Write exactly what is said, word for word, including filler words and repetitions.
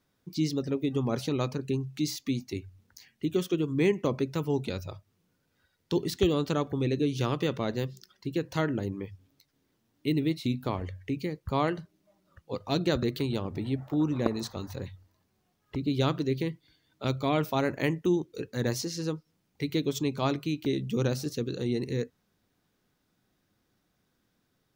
चीज़ मतलब कि जो मार्शल लूथर किंग की स्पीच थी, ठीक है, उसका जो मेन टॉपिक था वो क्या था। तो इसका जो आंसर आपको मिलेगा यहाँ पे आप आ जाएं, ठीक है, थर्ड लाइन में, इन विच ही कॉल्ड, ठीक है, कॉल्ड, और आगे आप देखें यहाँ पे ये पूरी लाइन इसका आंसर है, ठीक है। यहाँ पे देखें called for an and to racism, ठीक है, कि उसने कॉल की कि जो रेसिज्म यानी